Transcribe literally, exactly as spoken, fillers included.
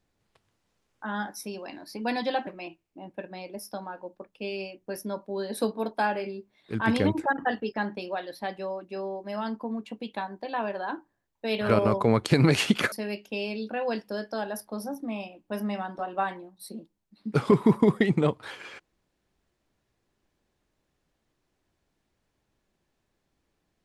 Ah, sí, bueno, sí. Bueno, yo la enfermé, me enfermé el estómago porque pues no pude soportar el... El A mí me picante. encanta el picante igual, o sea, yo, yo me banco mucho picante, la verdad, Pero no pero como aquí en México. se ve que el revuelto de todas las cosas me, pues me mandó al baño, sí. Uy, no.